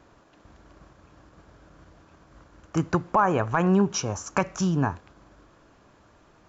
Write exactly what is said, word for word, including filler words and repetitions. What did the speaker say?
ты тупая вонючая скотина